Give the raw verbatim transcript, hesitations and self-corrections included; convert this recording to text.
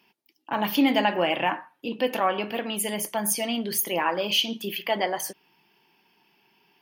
Alla fine della guerra, il petrolio permise l'espansione industriale e scientifica della società.